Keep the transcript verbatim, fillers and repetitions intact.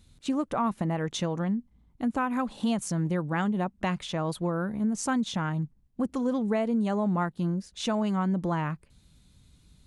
She looked often at her children and thought how handsome their rounded-up back shells were in the sunshine, with the little red and yellow markings showing on the black.